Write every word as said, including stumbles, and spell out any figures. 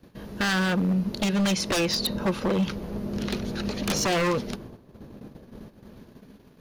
um, evenly spaced, hopefully. So